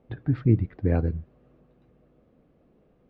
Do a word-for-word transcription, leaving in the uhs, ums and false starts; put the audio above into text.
befriedigt werden.